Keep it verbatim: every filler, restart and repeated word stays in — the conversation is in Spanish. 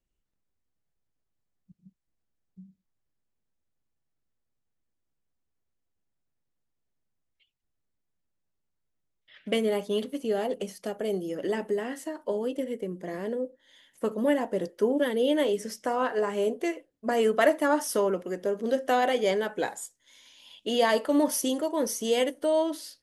Vender aquí en el festival, eso está prendido. La plaza hoy desde temprano fue como la apertura, nena, y eso estaba, la gente, Valledupar estaba solo, porque todo el mundo estaba allá en la plaza. Y hay como cinco conciertos